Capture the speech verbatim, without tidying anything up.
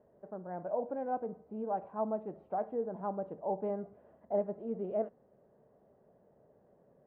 different brand, but open it up and see like how much it stretches and how much it opens, and if it's easy. And